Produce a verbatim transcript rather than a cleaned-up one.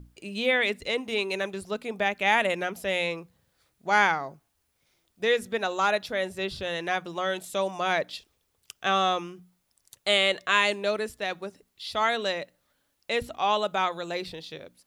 year is ending, and I'm just looking back at it, and I'm saying, wow, there's been a lot of transition, and I've learned so much. Um, and I noticed that with Charlotte, it's all about relationships.